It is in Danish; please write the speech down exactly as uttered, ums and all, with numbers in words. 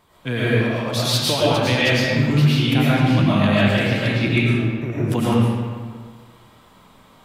Øh, og så står jeg tilbage til, nu kan I ikke engang, hvornår er jeg rigtig, rigtig ikke. Hvornår?